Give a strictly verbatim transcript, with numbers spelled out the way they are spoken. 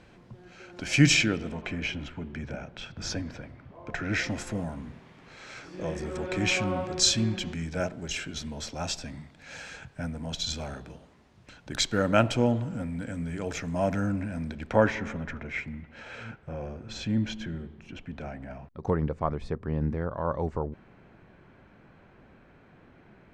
The future of the vocations would be that, the same thing, the traditional form of the vocation would seem to be that which is the most lasting and the most desirable. The experimental and, and the ultra-modern and the departure from the tradition uh, seems to just be dying out. According to Father Cyprian, there are over